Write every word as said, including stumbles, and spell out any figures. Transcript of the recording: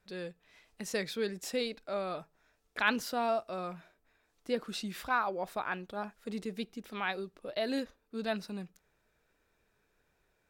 øh, af seksualitet og grænser og det at kunne sige fra over for andre, fordi det er vigtigt for mig ude på alle uddannelserne.